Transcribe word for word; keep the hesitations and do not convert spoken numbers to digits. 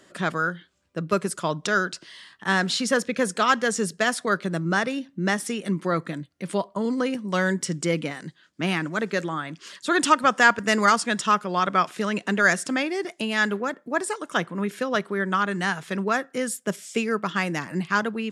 cover. The book is called Dirt. Um, she says, because God does his best work in the muddy, messy, and broken, if we'll only learn to dig in. Man, what a good line. So we're going to talk about that, but then we're also going to talk a lot about feeling underestimated and what, what does that look like when we feel like we're not enough, and what is the fear behind that, and how do we